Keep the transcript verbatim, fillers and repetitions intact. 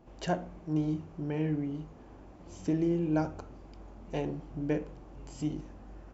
Chutney Mary Similac and Betsy